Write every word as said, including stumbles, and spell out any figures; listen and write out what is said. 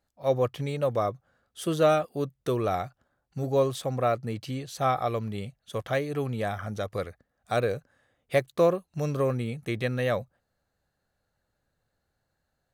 "अवधनि नवाब शुजा-उद-दौला, मुगल सम्राट नैथि शाह आलमनि जथाय रौनिया हानजाफोर आरो हेक्टर मुनर'नि दैदेननायाव